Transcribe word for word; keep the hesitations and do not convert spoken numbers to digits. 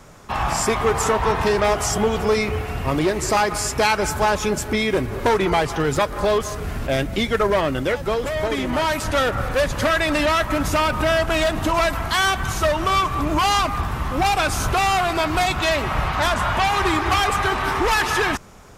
Secret Circle came out smoothly on the inside, status flashing speed, and Bodemeister is up close and eager to run. And there goes Bodemeister, is turning the Arkansas Derby into an absolute romp. What a star in the making as Bodemeister crushes.